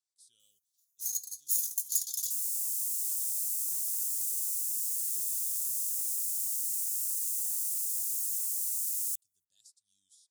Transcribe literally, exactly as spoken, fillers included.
So instead of doing all of the normal pre-show stuff that we would do uh, during the show, I figured I would make the best use